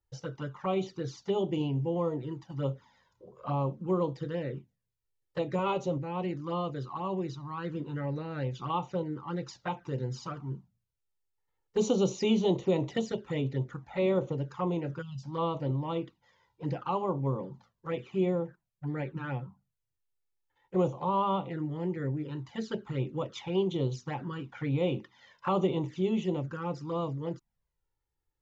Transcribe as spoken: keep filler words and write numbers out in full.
that the Christ is still being born into the uh, world today, that God's embodied love is always arriving in our lives, often unexpected and sudden. This is a season to anticipate and prepare for the coming of God's love and light into our world, right here and right now. And with awe and wonder, we anticipate what changes that might create, how the infusion of God's love once